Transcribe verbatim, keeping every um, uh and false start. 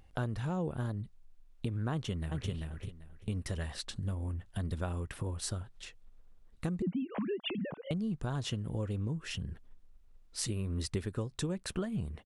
and how an imaginary, imaginary interest known and avowed for such can be the origin of any passion or emotion seems difficult to explain.